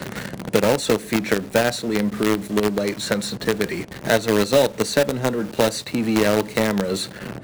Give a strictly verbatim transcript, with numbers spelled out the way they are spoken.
but also feature vastly improved low light sensitivity. As a result, the seven hundred plus T V L cameras